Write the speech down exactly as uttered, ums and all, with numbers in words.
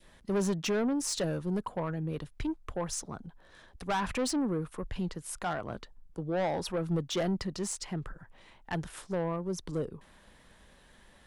There was a German stove in the corner made of pink porcelain. The rafters and roof were painted scarlet, the walls were of magenta distemper, and the floor was blue.